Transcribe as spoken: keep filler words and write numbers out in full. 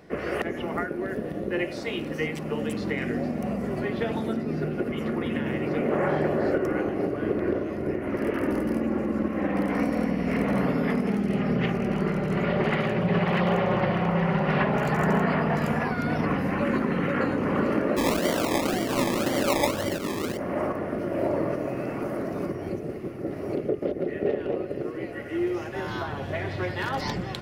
Actual hardware that exceed today's building standards. Ladies and gentlemen, let's listen to the B twenty-nine as it